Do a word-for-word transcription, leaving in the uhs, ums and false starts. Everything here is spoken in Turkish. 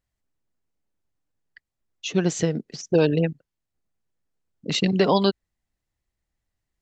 Şöyle se- söyleyeyim. Şimdi onu